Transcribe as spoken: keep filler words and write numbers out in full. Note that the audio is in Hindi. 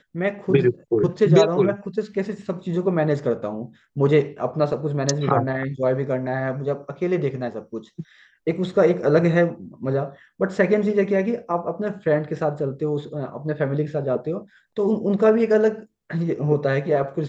मैं खुद बिल्कुल खुद से जा रहा हूँ, मैं बिल्कुल। खुद से कैसे सब चीजों को मैनेज करता हूँ। मुझे अपना सब कुछ मैनेज भी हाँ करना है, एंजॉय भी करना है, मुझे अब अकेले देखना है सब कुछ। एक उसका एक अलग है मजा। बट सेकेंड चीज है क्या कि आप अपने फ्रेंड के साथ चलते हो, उस- अपने फैमिली के साथ जाते हो, तो उन, उनका भी एक अलग ये होता है कि आपको